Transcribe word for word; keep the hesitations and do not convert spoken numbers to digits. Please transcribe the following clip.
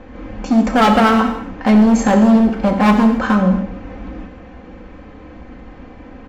Titwaba, Aini Salim, and Alvin Pang.